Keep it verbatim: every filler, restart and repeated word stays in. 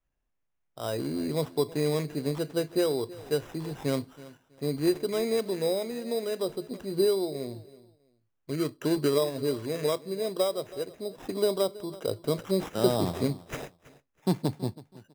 Aí, vamos supor, tem um ano que vem que a treca é outra, se é assim dizendo. Tem dias que eu nem lembro o nome e não lembro, só tem que ver um, no YouTube lá, um resumo lá pra me lembrar da série, que não consigo lembrar tudo, cara. Tanto que a gente fica Ah, assistindo.